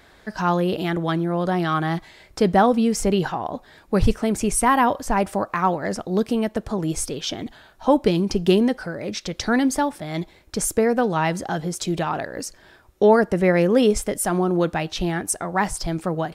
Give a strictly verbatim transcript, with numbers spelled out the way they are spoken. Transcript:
Collie and one-year-old Ayana to Bellevue City Hall, where he claims he sat outside for hours looking at the police station, hoping to gain the courage to turn himself in to spare the lives of his two daughters, or at the very least that someone would by chance arrest him for what